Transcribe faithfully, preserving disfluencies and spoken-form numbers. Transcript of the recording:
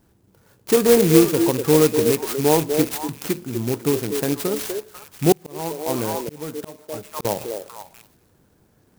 Children use a controller to make small chips equipped with motors and sensors move around on a tabletop or floor.